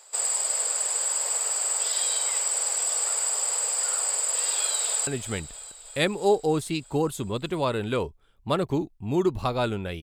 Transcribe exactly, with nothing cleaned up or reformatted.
Management MOOC course మొదటి వారంలో మనకు మూడు భాగాలున్నాయి.